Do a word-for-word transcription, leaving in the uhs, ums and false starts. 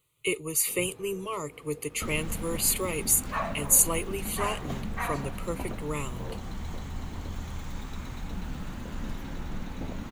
It was faintly marked with the transverse stripes and slightly flattened from the perfect round.